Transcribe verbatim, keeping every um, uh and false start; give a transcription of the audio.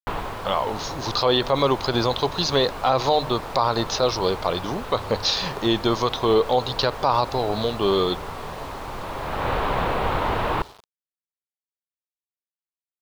Alors, vous, vous travaillez pas mal auprès des entreprises, mais avant de parler de ça, je voudrais parler de vous et de votre handicap par rapport au monde. Euh,